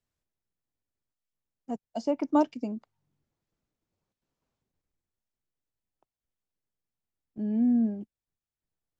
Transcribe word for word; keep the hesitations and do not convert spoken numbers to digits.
هتبقى شركة ماركتينج. امم